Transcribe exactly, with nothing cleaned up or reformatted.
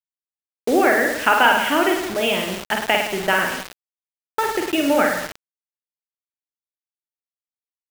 Or how about how does land affect design? Plus a few more.